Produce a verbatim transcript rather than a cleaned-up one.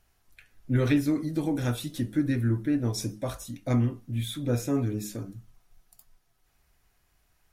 Le réseau hydrographique est peu développé dans cette partie amont du sous-bassin de l'Essonne.